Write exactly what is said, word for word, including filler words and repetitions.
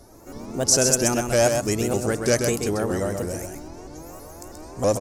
Let's set us down a path leading over a decade to where we are today.